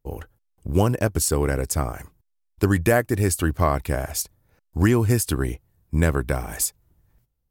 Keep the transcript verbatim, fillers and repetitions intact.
one episode at a time. The Redacted History Podcast. Real history never dies.